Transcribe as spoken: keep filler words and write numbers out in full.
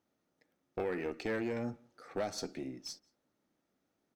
Oriocarya crassipes.